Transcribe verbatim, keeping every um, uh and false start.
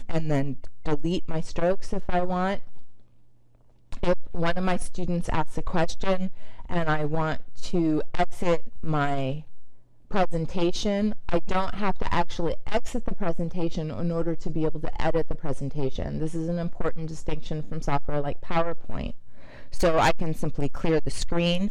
and then delete my strokes if I want. If one of my students asks a question and I want to exit my presentation, I don't have to actually exit the presentation in order to be able to edit the presentation. This is an important distinction from software like PowerPoint. So I can simply clear the screen